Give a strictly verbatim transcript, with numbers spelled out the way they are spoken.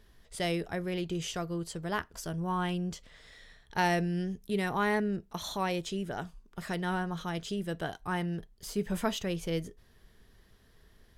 So I really do struggle to relax, unwind. Um, you know, I am a high achiever. Like, I know I'm a high achiever, but I'm super frustrated.